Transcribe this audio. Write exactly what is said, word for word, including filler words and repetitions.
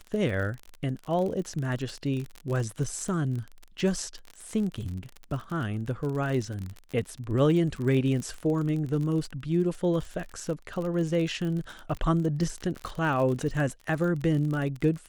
There, in all its majesty, was the sun, just sinking behind the horizon, its brilliant radiance forming the most beautiful effects of colorization upon the distant clouds it has ever been my good